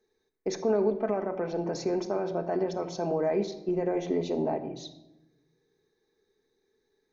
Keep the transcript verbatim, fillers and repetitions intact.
És conegut per les representacions de les batalles dels samurais i d'herois llegendaris.